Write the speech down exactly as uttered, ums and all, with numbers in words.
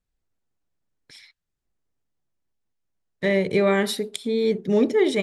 É, eu acho que muita gente